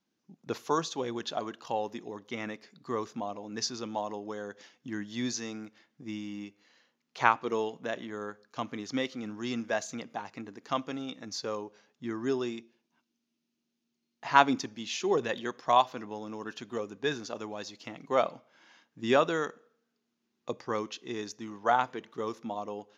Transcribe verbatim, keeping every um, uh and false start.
The first way, which I would call the organic growth model, and this is a model where you're using the capital that your company is making and reinvesting it back into the company, and so you're really having to be sure that you're profitable in order to grow the business, otherwise you can't grow. The other approach is the rapid growth model,